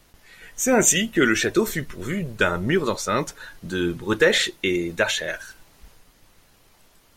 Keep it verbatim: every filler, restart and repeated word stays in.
C'est ainsi que le château fut pourvu d'un mur d'enceinte, de bretèches et d'archères.